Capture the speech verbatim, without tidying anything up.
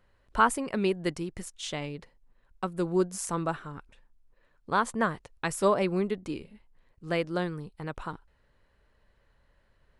passing amid the deepest shade of the wood's sombre heart. Last night I saw a wounded deer, laid lonely and apart.